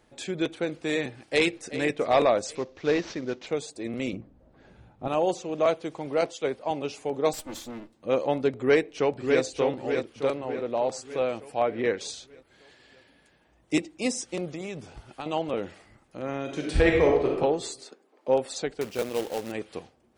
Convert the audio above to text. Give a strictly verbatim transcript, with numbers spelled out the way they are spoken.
To the twenty-eight NATO allies for placing the trust in me. And I also would like to congratulate Anders Fogh Rasmussen uh, on the great job great he has done, job, over, done over the last uh, five years. It is indeed an honor uh, to take up the post of Secretary General of NATO.